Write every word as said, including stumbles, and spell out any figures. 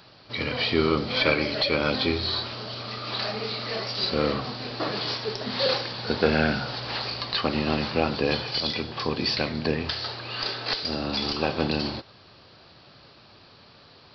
Get a few emphatic charges. So for there, twenty-nine grand there, one hundred forty-seven days, uh, Lebanon.